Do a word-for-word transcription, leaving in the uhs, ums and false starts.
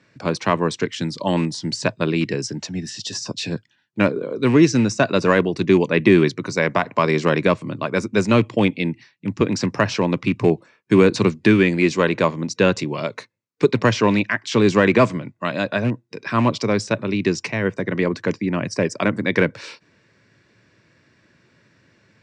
impose travel restrictions on some settler leaders. And to me, this is just such a, you know, the reason the settlers are able to do what they do is because they are backed by the Israeli government. Like there's there's no point in in putting some pressure on the people who are sort of doing the Israeli government's dirty work. Put the pressure on the actual Israeli government, right? I, I don't. How much do those settler leaders care if they're going to be able to go to the United States? I don't think they're going to